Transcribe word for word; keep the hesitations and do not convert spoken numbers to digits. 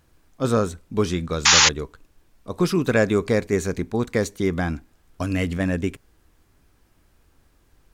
Azaz, Bozsik Gazda vagyok. A Kossuth Rádió kertészeti podcastjében a negyvenedik